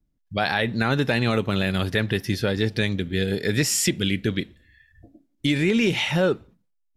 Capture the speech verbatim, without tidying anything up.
But I now the tiny order and I was damn tasty, so I just drank the beer. I just sip a little bit. It really helped